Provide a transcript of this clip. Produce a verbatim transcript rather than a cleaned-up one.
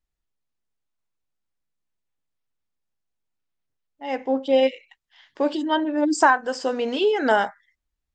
É, porque, porque no aniversário da sua menina.